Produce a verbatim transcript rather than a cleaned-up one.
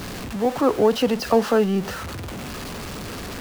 буквы очередь алфавит